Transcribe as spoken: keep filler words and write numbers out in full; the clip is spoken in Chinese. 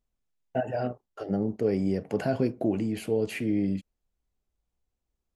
大家可能对也不太会鼓励说去